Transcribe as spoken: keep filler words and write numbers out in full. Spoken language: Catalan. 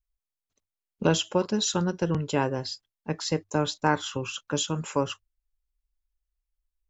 Les potes són ataronjades, excepte els tarsos, que són foscs.